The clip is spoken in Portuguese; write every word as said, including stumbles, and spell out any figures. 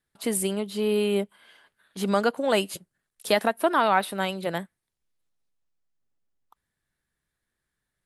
potezinho de, de manga com leite, que é tradicional, eu acho, na Índia, né?